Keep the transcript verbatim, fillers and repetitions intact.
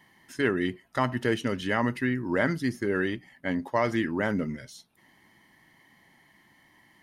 theory, computational geometry, Ramsey theory, and quasi-randomness.